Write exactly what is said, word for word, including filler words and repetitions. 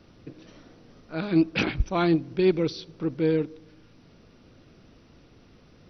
and find papers prepared